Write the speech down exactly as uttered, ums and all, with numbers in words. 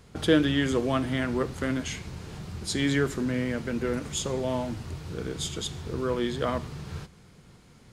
I tend to use a one-hand whip finish. It's easier for me. I've been doing it for so long that it's just a real easy op